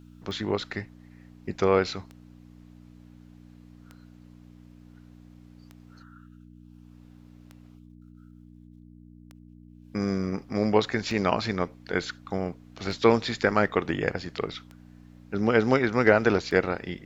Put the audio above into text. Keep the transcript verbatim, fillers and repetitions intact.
y bosque y todo eso. Mm, un bosque en sí no, sino es como, pues es todo un sistema de cordilleras y todo eso. Es muy, es muy, es muy grande la sierra y,